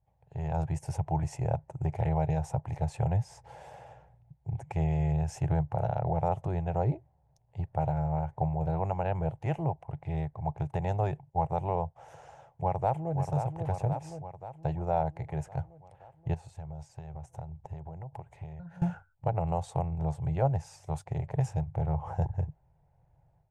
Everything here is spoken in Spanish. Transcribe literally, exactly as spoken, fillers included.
Eh, ¿has visto esa publicidad de que hay varias aplicaciones que sirven para guardar tu dinero ahí y para como de alguna manera invertirlo? Porque como que el teniendo guardarlo, guardarlo en esas aplicaciones te ayuda a que crezca. Y eso se me hace bastante bueno porque, Ajá. bueno, no son los millones los que crecen, pero